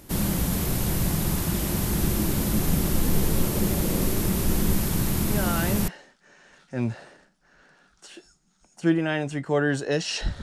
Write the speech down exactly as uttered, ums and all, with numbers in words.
nine and three D nine and three quarters ish.